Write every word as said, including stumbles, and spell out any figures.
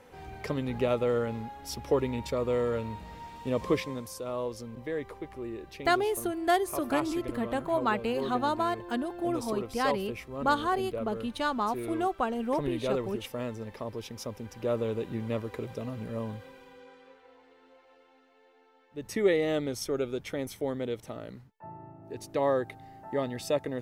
coming together and supporting each other and you know pushing themselves and very quickly it changes. તમે સુંદર સુગંધિત ઘટકો માટે હવામાન અનુકૂળ હોય ત્યારે બહાર એક બગીચામાં ફૂલો પણ રોપી શકો છો. friends and accomplishing something together that you never could have done on your own. The two a.m. is sort of the transformative time. It's dark, you're on your second or